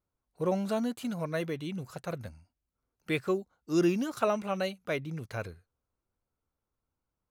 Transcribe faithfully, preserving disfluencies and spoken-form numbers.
रंजानो थिनहरनाय बायदि नुखाथारदों, बेखौ ओरैनो खालामफ्लानाय बायदि नुथारो!